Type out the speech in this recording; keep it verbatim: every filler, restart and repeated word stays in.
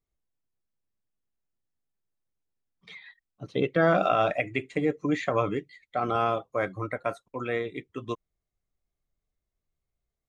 আচ্ছা, এটা আহ, একদিক থেকে খুবই স্বাভাবিক। টানা কয়েক ঘন্টা কাজ করলে একটু